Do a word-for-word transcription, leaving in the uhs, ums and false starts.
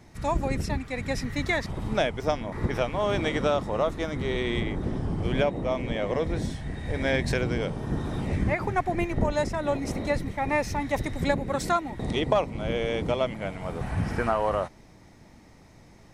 Αυτό βοήθησαν οι καιρικές συνθήκες? Ναι, πιθανό. Πιθανό είναι και τα χωράφια, είναι και η δουλειά που κάνουν οι αγρότες. Είναι εξαιρετικά. Έχουν απομείνει πολλές αλωνιστικές μηχανές, σαν και αυτή που βλέπω μπροστά μου? Υπάρχουν ε, καλά μηχανήματα στην αγορά.